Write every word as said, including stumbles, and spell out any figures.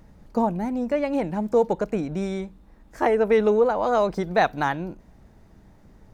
ก่อนหน้านี้ก็ยังเห็นทำตัวปกติดีใครจะไปรู้ล่ะว่าเราคิดแบบนั้น